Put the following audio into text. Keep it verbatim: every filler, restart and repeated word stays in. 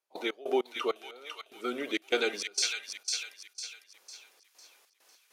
des robots nettoyeurs venus des canalisations.